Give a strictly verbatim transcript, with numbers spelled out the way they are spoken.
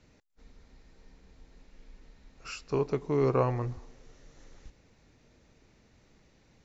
что такое рамен